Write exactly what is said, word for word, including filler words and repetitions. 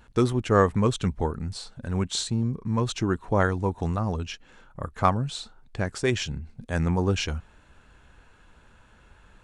Those which are of most importance, and which seem most to require local knowledge, are commerce, taxation, and the militia.